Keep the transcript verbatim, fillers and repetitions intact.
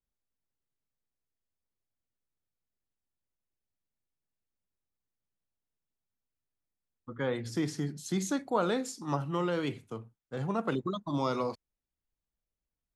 Ok, sí, sí, sí sé cuál es, más no la he visto. Es una película como de los...